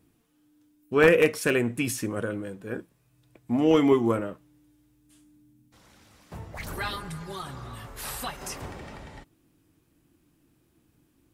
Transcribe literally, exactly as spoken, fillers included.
Fue excelentísima realmente, ¿eh? Muy, muy buena. Round one, fight.